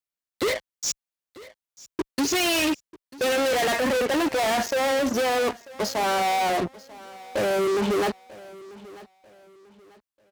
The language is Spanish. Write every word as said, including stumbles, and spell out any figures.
Sí, pero mira, la corriente lo que hace es ya, o sea, eh, imagínate